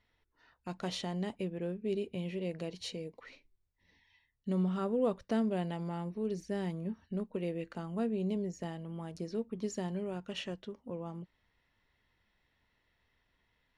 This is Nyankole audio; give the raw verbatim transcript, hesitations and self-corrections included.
akashana ebiro bibiri enjura egaruke egwe. Nimuhaburwa kutambura na manvuuri zanyu n'okureebeka ngu abaine emizaano mwagyezaho kugizaana orwakashatu orwa